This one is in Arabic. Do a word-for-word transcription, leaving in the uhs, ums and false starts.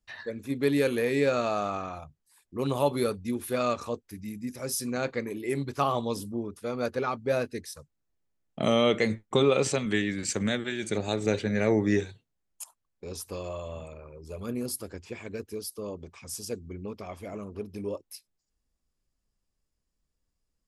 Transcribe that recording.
كان في بليه اللي هي لونها ابيض دي وفيها خط، دي دي تحس انها كان الايم بتاعها مظبوط، فاهم؟ هتلعب بيها تكسب. اه كان كله اصلا بيسميها بيجة الحظ عشان يلعبوا بيها. يا اسطى زمان يا اسطى كانت في حاجات يا اسطى بتحسسك بالمتعه فعلا غير دلوقتي.